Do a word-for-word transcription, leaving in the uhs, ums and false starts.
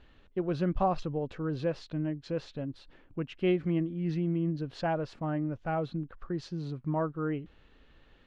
It was impossible to resist an existence which gave me an easy means of satisfying the thousand caprices of Marguerite.